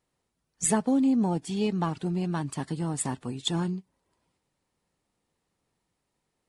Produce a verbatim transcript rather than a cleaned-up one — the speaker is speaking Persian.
زبان مادی مردم منطقه آذربایجان